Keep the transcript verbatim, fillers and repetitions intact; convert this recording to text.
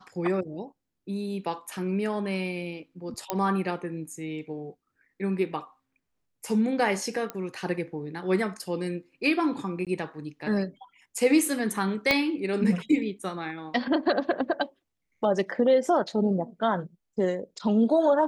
보여요. 이 막 장면의 뭐 전환이라든지 뭐 이런 게 막 전문가의 시각으로 다르게 보이나? 왜냐면 저는 일반 관객이다 보니까 그냥 예. '재밌으면 장땡.' 이런 음. 느낌이 있잖아요. 맞아. 그래서 저는 약간 그 전공을